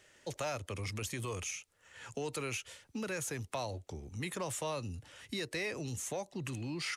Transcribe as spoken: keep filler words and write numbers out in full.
Voltar para os bastidores. Outras merecem palco, microfone e até um foco de luz